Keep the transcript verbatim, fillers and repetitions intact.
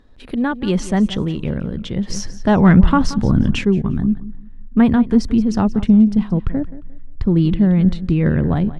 She could not be essentially irreligious. That were impossible in a true woman. Might not this be his opportunity to help her? To lead her into dearer light?